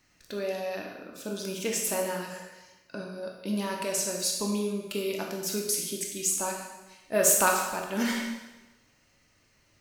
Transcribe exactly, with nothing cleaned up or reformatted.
To je v různých těch scénách i nějaké své vzpomínky a ten svůj psychický vztah, stav, pardon.